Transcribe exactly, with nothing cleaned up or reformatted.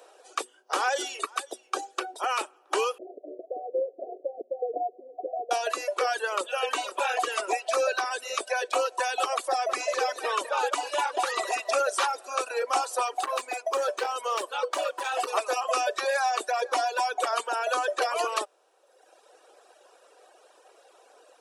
Aí, ah, oh. Lórí Ìbàdàn, lórí Ìbàdàn. Ìjó lání kẹjọ tẹ́lọ̀ fàbí àkàn. Ìjó Sakure má sọ fún mi kó dámọ̀. Àtọmọdé àtàgbàlagbà máa lọ dámọ̀.